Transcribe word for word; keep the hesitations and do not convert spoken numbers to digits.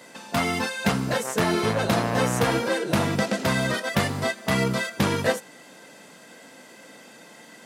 Es el verano, es el verano.